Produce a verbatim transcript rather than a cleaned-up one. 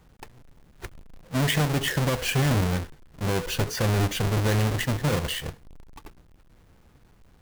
Musiał być chyba przyjemny, bo przed samym przebudzeniem uśmiechnęła się.